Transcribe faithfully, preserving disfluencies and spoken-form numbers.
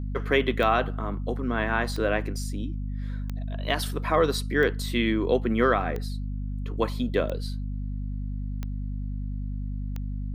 I prayed to God, um, open my eyes so that I can see. Ask for the power of the Spirit to open your eyes to what He does.